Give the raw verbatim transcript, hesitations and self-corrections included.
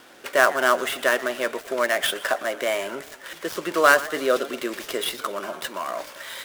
That went out where she dyed my hair before and actually cut my bangs. This will be the last video that we do because she's going home tomorrow.